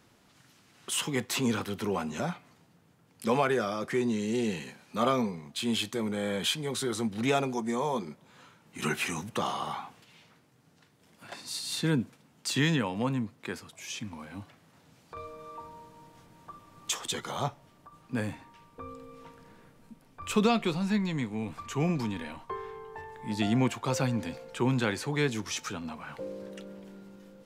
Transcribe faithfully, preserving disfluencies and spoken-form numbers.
소개팅이라도 들어왔냐? 너 말이야, 괜히 나랑 지인 씨 때문에 신경 쓰여서 무리하는 거면 이럴 필요 없다. 실은 지은이 어머님께서 주신 거예요. 처제가? 네. 초등학교 선생님이고 좋은 분이래요. 이제 이모 조카 사이인데 좋은 자리 소개해주고 싶으셨나 봐요.